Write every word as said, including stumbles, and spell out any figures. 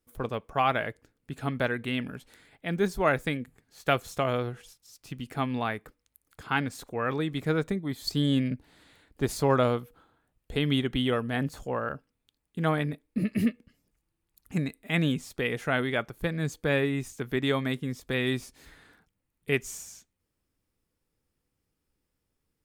for the product become better gamers. And this is where I think stuff starts to become like kind of squirrely, because I think we've seen this sort of pay me to be your mentor, you know, in in any space, right? We got the fitness space, the video making space. It's